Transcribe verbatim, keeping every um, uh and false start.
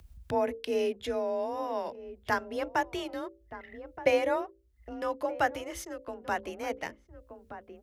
porque yo también patino, pero no con patines, sino con patineta.